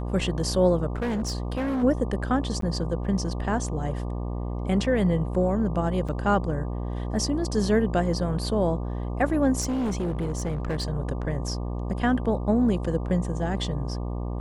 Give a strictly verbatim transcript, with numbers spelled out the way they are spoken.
For should the soul of a prince, carrying with it the consciousness of the prince's past life, enter and inform the body of a cobbler, as soon as deserted by his own soul, everyone sees he would be the same person with the prince, accountable only for the prince's actions.